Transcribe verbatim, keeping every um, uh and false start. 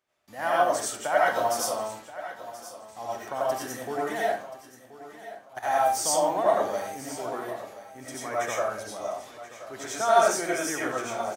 Now, when I switch back on the song, I'll get prompted to import again. I have the song Runaway imported into my chart as well, which is not as good as the original.